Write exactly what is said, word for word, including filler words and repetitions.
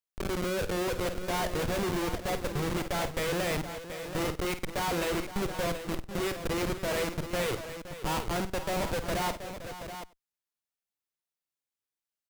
में वो एकटा एहन युवकक भूमिका कयलनि जे एकटा लड़की सँ तुच्छ प्रेम करैत छै आ अंततः ओकरा